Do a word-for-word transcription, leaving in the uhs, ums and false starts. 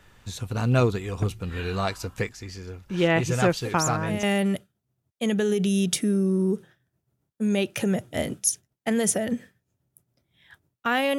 Stuff. And I know that your husband really likes the Pixies. He's, a, yeah, he's, he's an absolute fan. An inability to make commitments. And listen, I